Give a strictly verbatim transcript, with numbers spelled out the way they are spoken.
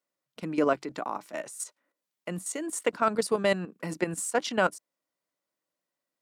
can be elected to office. And since the Congresswoman has been such an outspoken